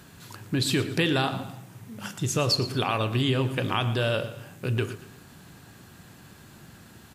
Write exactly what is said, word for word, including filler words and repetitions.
مسيو بيلا اختصاصه في العربية وكان عدى الدكتور